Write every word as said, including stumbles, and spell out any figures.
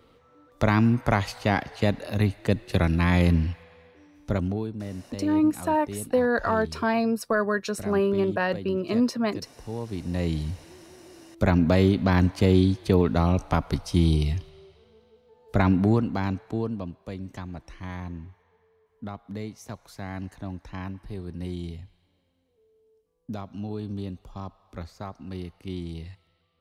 During sex, there are times where we're just laying in bed being intimate.